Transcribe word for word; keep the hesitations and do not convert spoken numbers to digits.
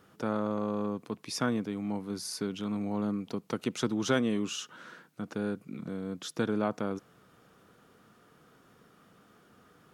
To podpisanie tej umowy z Johnem Wallem to takie przedłużenie już na te cztery lata.